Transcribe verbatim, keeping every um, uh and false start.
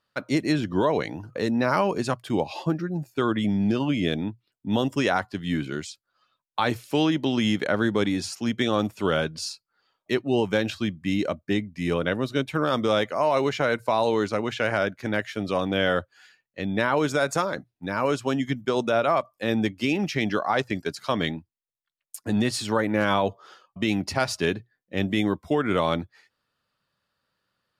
It is growing. It now is up to one hundred thirty million monthly active users. I fully believe everybody is sleeping on Threads. It will eventually be a big deal. And everyone's going to turn around and be like, oh, I wish I had followers. I wish I had connections on there. And now is that time. Now is when you can build that up. And the game changer, I think, that's coming, and this is right now being tested and being reported on,